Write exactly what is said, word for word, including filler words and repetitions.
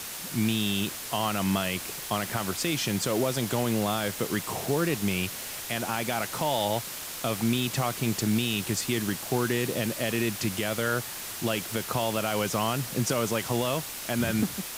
me on a mic on a conversation. So it wasn't going live, but recorded me. And I got a call of me talking to me because he had recorded and edited together like the call that I was on. And so I was like, hello. And then